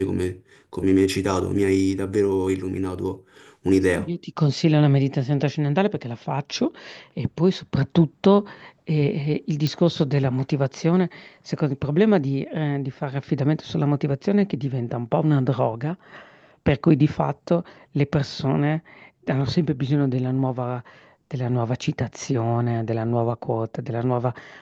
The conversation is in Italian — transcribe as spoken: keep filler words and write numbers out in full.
come, come mi hai citato, mi hai davvero illuminato un'idea. Io ti consiglio una meditazione trascendentale perché la faccio e poi soprattutto eh, eh, il discorso della motivazione. Secondo il problema di, eh, di fare affidamento sulla motivazione è che diventa un po' una droga, per cui di fatto le persone hanno sempre bisogno della nuova, della nuova citazione, della nuova quote, della nuova